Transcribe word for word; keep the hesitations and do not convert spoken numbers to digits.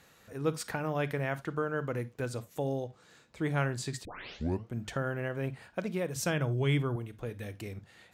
It looks kind of like an Afterburner, but it does a full three sixty whoop and turn and everything. I think you had to sign a waiver when you played that game.